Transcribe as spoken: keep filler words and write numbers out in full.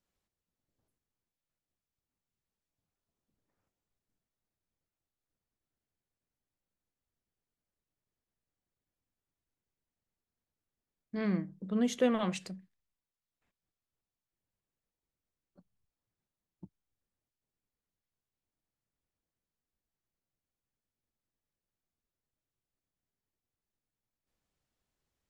Hmm, bunu hiç duymamıştım.